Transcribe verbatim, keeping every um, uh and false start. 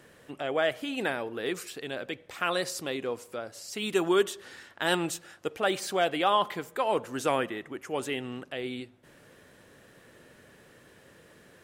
uh, where he now lived, in a big palace made of uh, cedar wood, and the place where the Ark of God resided, which was in a